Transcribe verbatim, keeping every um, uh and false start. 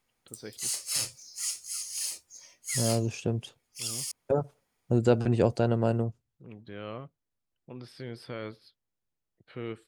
Tatsächlich. Ja, das stimmt. Ja. Ja, also da bin ich auch deiner Meinung. Ja. Und deswegen ist halt für